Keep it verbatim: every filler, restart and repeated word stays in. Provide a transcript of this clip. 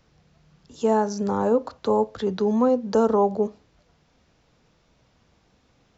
я знаю кто придумает дорогу